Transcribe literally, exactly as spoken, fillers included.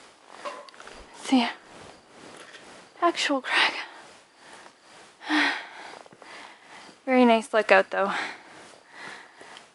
It's the actual crag. Very nice lookout though.